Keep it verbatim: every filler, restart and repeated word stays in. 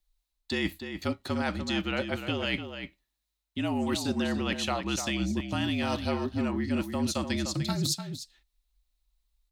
Dave, Dave, come, come at me, dude. But I, I feel like, like, you know, when we're sitting there, we're like shot listening, we're planning out how we're, you know, we're going to film something. And sometimes